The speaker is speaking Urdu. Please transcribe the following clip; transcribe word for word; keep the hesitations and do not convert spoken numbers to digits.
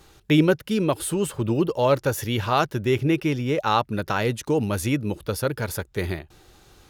قیمت کی مخصوص حدود اور تصریحات دیکھنے کے لیے آپ نتائج کو مزید مختصر کر سکتے ہیں۔